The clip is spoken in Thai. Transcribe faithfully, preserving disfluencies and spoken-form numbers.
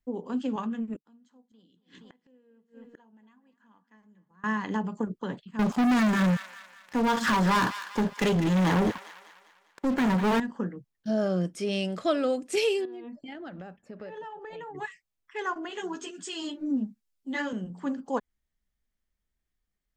โอ้โฮ อ้นคิดว่ามัน อ้นโชคดี แต่คือ คือเรามานั่งวิเคราะห์กัน หรือว่า เราเป็นคนเปิดให้เขาเข้ามา เพราะว่าเขาอะกดกริ่งแล้ว พูดไปแล้วก็ว่าขนลุก เออ จริง ขนลุก จริง เออ เนี่ยเหมือนแบบเธอเปคิดอเราไม่รู้ว่า คือเราไม่รู้จริง ๆ หนึ่ง คุณกด